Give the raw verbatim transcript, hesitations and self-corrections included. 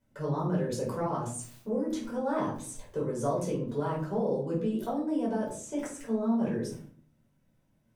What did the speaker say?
Kilometers across, were to collapse, the resulting black hole would be only about six kilometers